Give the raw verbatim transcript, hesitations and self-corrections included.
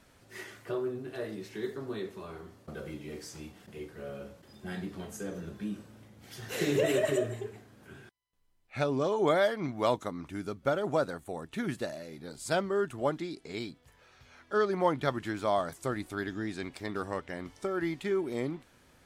Coming at you straight from Wave Farm. W G X C, Acra, ninety point seven, The Beat. Hello and welcome to the better weather for Tuesday, December twenty-eighth. Early morning temperatures are thirty-three degrees in Kinderhook and thirty-two in